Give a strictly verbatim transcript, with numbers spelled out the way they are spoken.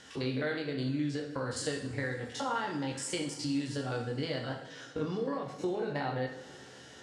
where you're only going to use it for a certain period of time, makes sense to use it over there. But the more I've thought about it,